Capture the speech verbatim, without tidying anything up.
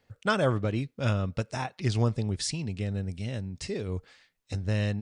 Not everybody, um, but that is one thing we've seen again and again too. And then